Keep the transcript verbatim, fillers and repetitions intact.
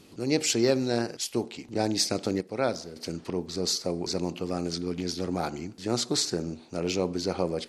No nieprzyjemne stuki. Ja nic na to nie poradzę. Ten próg został zamontowany zgodnie z normami. W związku z tym należałoby zachować